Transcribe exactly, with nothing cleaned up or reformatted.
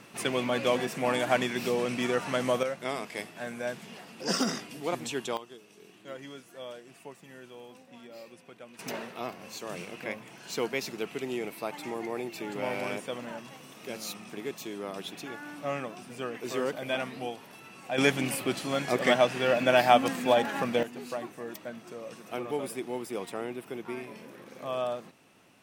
And with my dog this morning, I needed to go and be there for my mother. Oh, okay. And then... What happened to your dog? No, he was uh, he's fourteen years old. He uh, was put down this morning. Oh, sorry. Okay. So basically, they're putting you in a flight tomorrow morning to... Tomorrow uh, morning, seven a.m. That's pretty good, to uh, Argentina. No, no, no. Zurich. Zurich? And then I'm... Well, I live in Switzerland. Okay. My house is there. And then I have a flight from there to Frankfurt and to Argentina. And what was the, what was the alternative going to be? Uh...